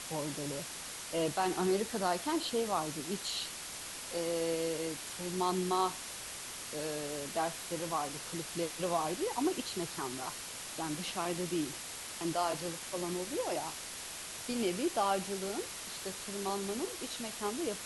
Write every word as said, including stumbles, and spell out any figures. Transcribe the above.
bordolu. E, ben Amerika'dayken şey vardı, iç e, tırmanma e, dersleri vardı, kulüpleri vardı ama iç mekanda. Yani dışarıda değil. Yani dağcılık falan oluyor ya. Bir nevi dağcılığın, işte tırmanmanın iç mekanda